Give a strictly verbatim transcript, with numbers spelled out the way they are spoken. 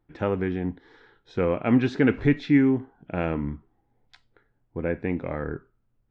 television. So I'm just going to pitch you um, what I think are